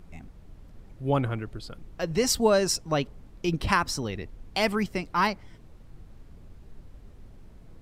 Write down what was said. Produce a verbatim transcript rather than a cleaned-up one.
game. one hundred percent. Uh, this was like encapsulated everything. I